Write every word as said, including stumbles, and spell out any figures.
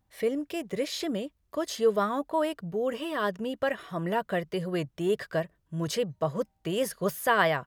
Film के दृश्य में कुछ युवाओं को एक बूढ़े आदमी पर हमला करते हुए देखकर मुझे बहुत तेज गुस्सा आया।